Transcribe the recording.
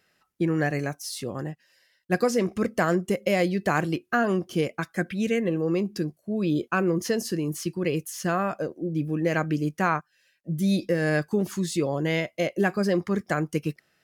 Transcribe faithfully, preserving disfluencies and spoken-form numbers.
in una relazione. La cosa importante è aiutarli anche a capire nel momento in cui hanno un senso di insicurezza, eh, di vulnerabilità, di eh, confusione. Eh, la cosa importante è che